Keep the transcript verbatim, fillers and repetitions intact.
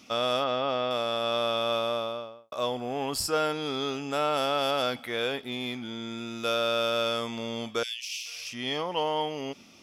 أرسلناك إلا مبشرا